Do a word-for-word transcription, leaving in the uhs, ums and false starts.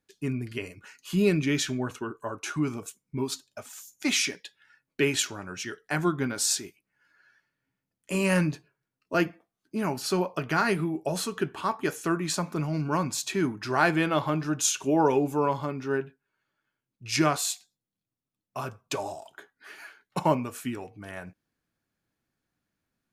in the game. He and Jason Worth were, are two of the f- most efficient base runners you're ever going to see. And like, you know, so a guy who also could pop you thirty something home runs too, drive in a hundred, score over a hundred, just a dog on the field, man.